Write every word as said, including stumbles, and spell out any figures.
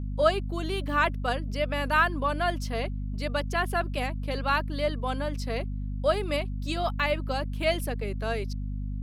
ओहि कुली घाट पर जे मैदान बनल छै जे बच्चासबकेँ खेलबाक लेल बनल छै ओहिमे कियो आबि कऽ खेल सकैत अछि।